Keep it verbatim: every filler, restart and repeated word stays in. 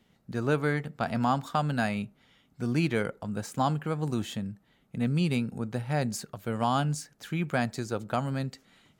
delivered by Imam Khamenei, the leader of the Islamic Revolution, in a meeting with the heads of Iran's three branches of government